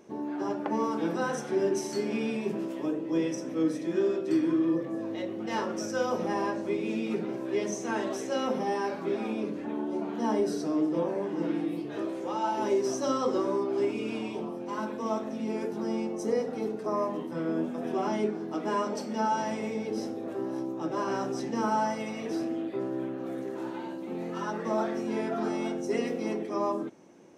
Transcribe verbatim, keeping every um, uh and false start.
Not one of us could see what we're supposed to do. And now I'm so happy, yes I'm so happy. And now you're so lonely, why you're so lonely? I bought the airplane ticket, confirmed my flight. I'm out tonight, I'm out tonight. I bought the airplane ticket, confirmed.